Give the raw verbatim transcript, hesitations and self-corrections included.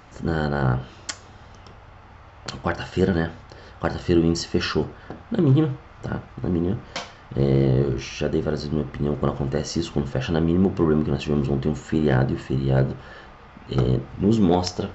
na, na quarta-feira, né? Quarta-feira o índice fechou na mínima, tá? Na mínima. É, eu já dei várias vezes minha opinião quando acontece isso, quando fecha na mínima. O problema é que nós tivemos ontem um feriado, e o feriado é, nos mostra